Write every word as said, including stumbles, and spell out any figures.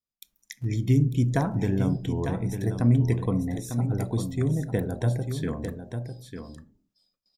L'identità dell'autore è strettamente connessa alla questione della datazione.